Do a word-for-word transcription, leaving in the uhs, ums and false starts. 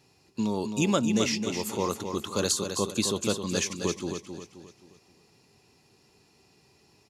Но, Но има нещо, нещо в хората, които харесват котки, съответно нещо, което